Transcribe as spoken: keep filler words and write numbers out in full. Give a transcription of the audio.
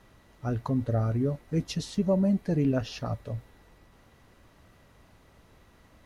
Al contrario, eccessivamente rilasciato.